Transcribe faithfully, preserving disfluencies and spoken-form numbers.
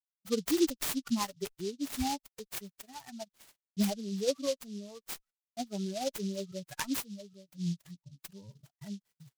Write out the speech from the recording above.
voortdurend op zoek naar de eeuwigheid, et cetera. Maar we hebben een heel grote nood hè, vanuit, een heel grote angst, een heel grote nood aan controle. En